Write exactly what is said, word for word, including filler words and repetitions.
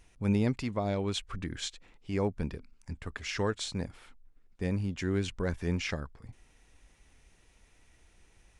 When the empty vial was produced, he opened it and took a short sniff. Then he drew his breath in sharply.